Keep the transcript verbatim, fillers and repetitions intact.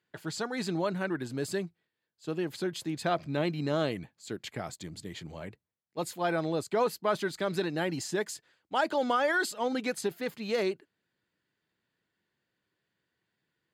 For some reason, one hundred is missing, so they've searched the top ninety-nine search costumes nationwide. Let's fly down the list. Ghostbusters comes in at ninety-six. Michael Myers only gets to fifty-eight.